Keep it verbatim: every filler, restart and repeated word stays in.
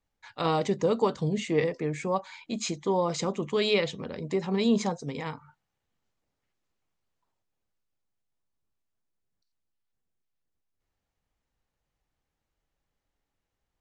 呃，就德国同学，比如说一起做小组作业什么的，你对他们的印象怎么样？